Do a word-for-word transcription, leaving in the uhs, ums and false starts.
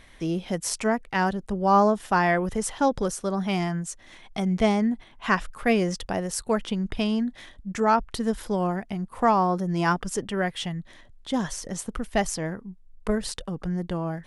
He had struck out at the wall of fire with his helpless little hands, and then, half crazed by the scorching pain, dropped to the floor and crawled in the opposite direction, just as the professor burst open the door.